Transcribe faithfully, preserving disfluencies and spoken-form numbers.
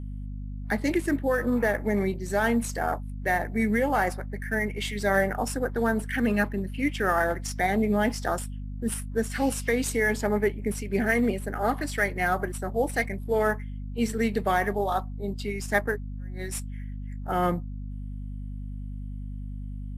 I think it's important that when we design stuff that we realize what the current issues are and also what the ones coming up in the future are, expanding lifestyles. This, this whole space here, and some of it you can see behind me, it's an office right now, but it's the whole second floor, easily dividable up into separate areas. Um,